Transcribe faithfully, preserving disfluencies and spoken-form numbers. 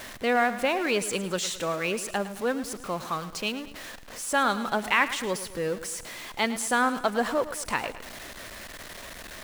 There are various English stories of whimsical haunting, some of actual spooks, and some of the hoax type.